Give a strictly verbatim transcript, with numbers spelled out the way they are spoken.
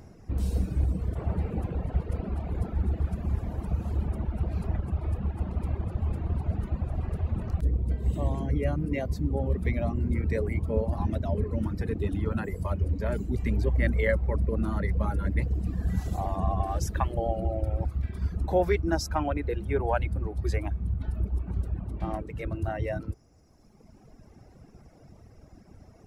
Yan niat more pengrang New Delhi ko amad aur roman chade Delhi na riba dungja uting jok yan airport to na riba na de ah skango covid na skango ni Delhi ruani kun ruku jenga ah dike mang na yan